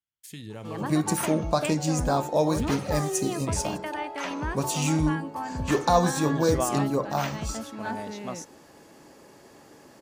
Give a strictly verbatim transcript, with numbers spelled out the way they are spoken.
Beautiful packages that have always been empty inside. But you, you house your words in your eyes.